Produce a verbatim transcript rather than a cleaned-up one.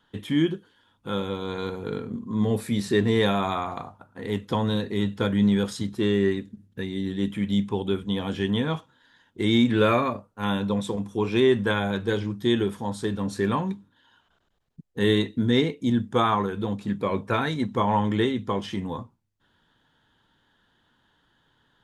études. Euh, mon fils aîné a, est, en- est à l'université, et il étudie pour devenir ingénieur et il a un- dans son projet d'a- d'ajouter le français dans ses langues. Et, mais il parle, donc il parle thaï, il parle anglais, il parle chinois.